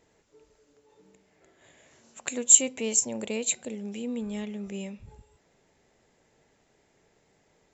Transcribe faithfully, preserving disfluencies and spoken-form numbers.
включи песню гречка люби меня люби